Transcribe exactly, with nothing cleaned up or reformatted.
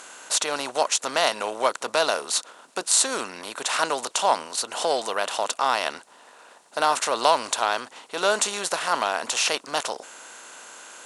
Stioni watched the men who worked the bellows, but soon he could handle the tongs and haul the red-hot iron. And after a long time, he learned to use the hammer and to shape metal.